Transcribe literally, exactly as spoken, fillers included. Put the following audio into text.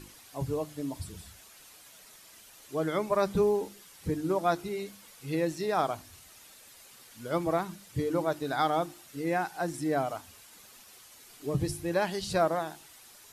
أو في وقت مخصوص. والعمرة في اللغة هي الزيارة. العمرة في لغة العرب هي الزيارة، وفي اصطلاح الشرع